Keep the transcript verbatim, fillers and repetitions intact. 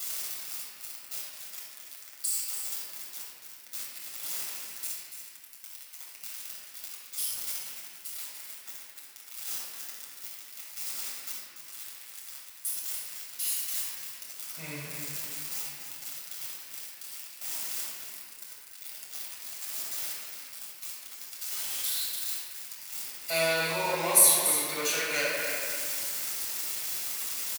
آه، جوه مصر كنت بشجع